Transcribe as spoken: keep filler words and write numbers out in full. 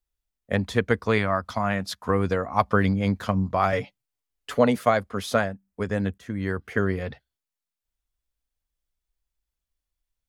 And typically our clients grow their operating income by twenty-five percent within a two-year period.